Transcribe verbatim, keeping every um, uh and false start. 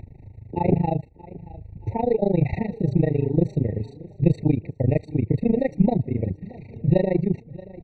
I have, I have probably only half as many listeners this week or next week, or to the next month even, than I do